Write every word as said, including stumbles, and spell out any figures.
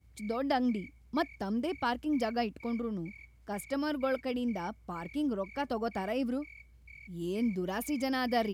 ಇಷ್ಟ್ ದೊಡ್ಡ್ ಅಂಗ್ಡಿ ಮತ್ ತಮ್ದೇ ಪಾರ್ಕಿಂಗ್ ಜಾಗಾ ಇಟ್ಕೊಂಡ್ರುನೂ ಕಸ್ಟಮರ್‌ಗೊಳ್ ಕಡಿಂದ ಪಾರ್ಕಿಂಗ್ ರೊಕ್ಕಾ ತೊಗೋತಾರ ಇವ್ರು? ಏನ್ ದುರಾಸಿ ಜನ ಅದಾರ್ರೀ!